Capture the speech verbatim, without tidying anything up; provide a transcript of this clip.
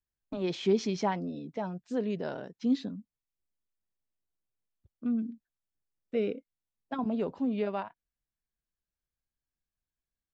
也学习一下你这样自律的精神。嗯，对，那我们有空约吧。